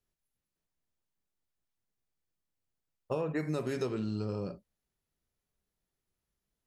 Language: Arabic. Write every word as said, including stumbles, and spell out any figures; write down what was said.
اه، جبنه بيضه بال